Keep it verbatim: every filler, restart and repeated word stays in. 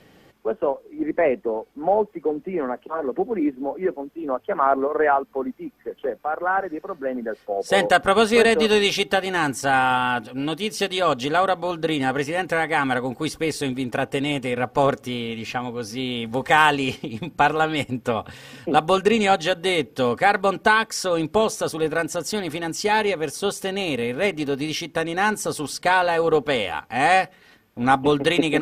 Questo, ripeto, molti continuano a chiamarlo populismo, io continuo a chiamarlo realpolitik, cioè parlare dei problemi del popolo. Senta, a proposito Questo... di reddito di cittadinanza, notizia di oggi, Laura Boldrina, Presidente della Camera, con cui spesso vi intrattenete in rapporti, diciamo così, vocali in Parlamento. La Boldrini oggi ha detto carbon tax o imposta sulle transazioni finanziarie per sostenere il reddito di cittadinanza su scala europea, eh? Una Boldrini che